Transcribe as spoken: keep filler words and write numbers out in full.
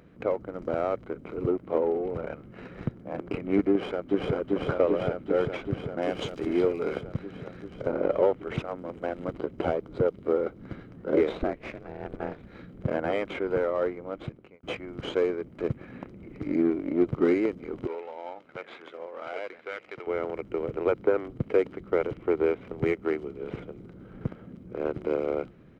talking about it's a loophole, and and can you do something, do something, do something, do something, man Steele to uh, offer some amendment that tightens up uh, that yes. section and uh, and answer their arguments, and can't you say that uh, you you agree and you go along, this is all right? That's exactly the way I want to do it, and let them take the credit for this, and we agree with this, and and uh,